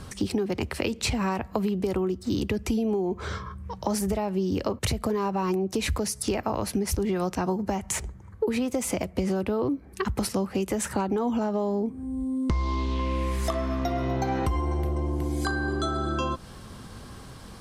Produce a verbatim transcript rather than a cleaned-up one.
novinek v há er, o výběru lidí do týmu, o zdraví, o překonávání těžkostí a o smyslu života vůbec. Užijte si epizodu a poslouchejte s chladnou hlavou.